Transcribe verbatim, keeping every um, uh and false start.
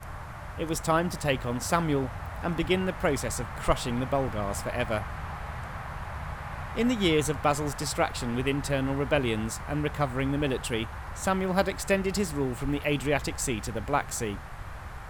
It was time to take on Samuel and begin the process of crushing the Bulgars forever. In the years of Basil's distraction with internal rebellions and recovering the military, Samuel had extended his rule from the Adriatic Sea to the Black Sea.